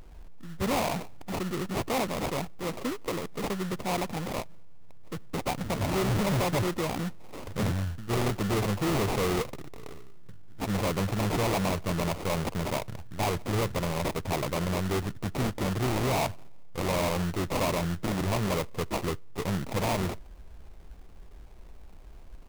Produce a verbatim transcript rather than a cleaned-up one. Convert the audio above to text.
bra. Alltså du förstår vad så. Det är skiter lite så vi betalar kanske sjuttio spänn. Så det är liksom att prata lite igen. Det är lite definitivt för som jag sa, den finansiella marknaderna för som jag sa, verkligheten är vad jag kallar det. Men om det är typ en broa eller en typ av en bilhandlare plötsligt en förvall